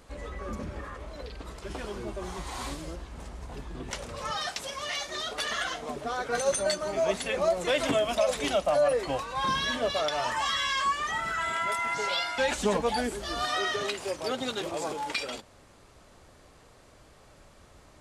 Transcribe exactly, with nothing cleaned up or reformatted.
Weź no, ino tam, Marko. Ino tam, weźcie się wody.